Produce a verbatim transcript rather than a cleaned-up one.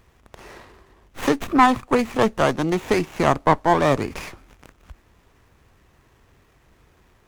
Sut wnaeth gweithredoedd yn effeithio ar bobl eraill?